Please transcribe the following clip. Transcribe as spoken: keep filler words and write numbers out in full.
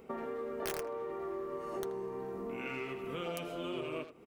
Near Bethlehem.